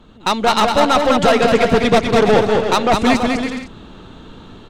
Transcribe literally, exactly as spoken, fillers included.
আমরা আপন আপন জায়গা থেকে প্রতিবাদ করব। আমরা ফিলিস্তিন